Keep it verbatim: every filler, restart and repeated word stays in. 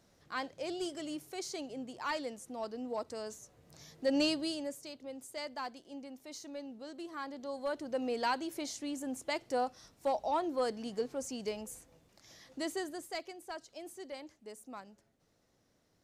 and illegally fishing in the island's northern waters. The Navy in a statement said that the Indian fishermen will be handed over to the Meladi Fisheries Inspector for onward legal proceedings. This is the second such incident this month.